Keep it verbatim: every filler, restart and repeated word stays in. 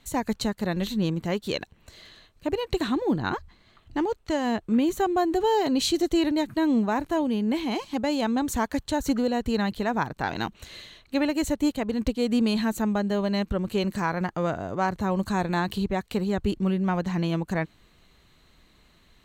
සාකච්ඡා කරන්නට නියමිතයි කියලා. කැබිනට් එක හමු වුණා. නමුත් මේ සම්බන්ධව නිශ්චිත තීරණයක් නම් වාර්තා වුණේ නැහැ. හැබැයි යම් යම් සාකච්ඡා සිදු වෙලා තියෙනවා කියලා වාර්තා වෙනවා. ගෙවලගේ සතියේ කැබිනට් එකේදී මේ හා සම්බන්ධ වන ප්‍රමුඛයන් කාරණා වාර්තා වුණු කාරණා කිහිපයක් කෙරෙහි අපි මුලින්ම අවධානය යොමු කරන්න